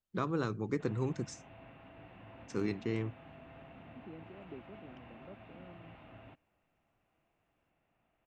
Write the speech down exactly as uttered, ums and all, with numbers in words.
Đó mới là một cái tình huống thực sự dành cho em. Thì em sẽ đề xuất là giám đốc sẽ